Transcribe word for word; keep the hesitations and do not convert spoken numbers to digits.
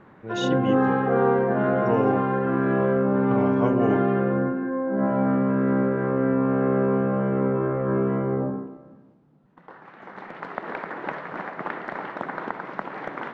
십이 분으로 어, 하고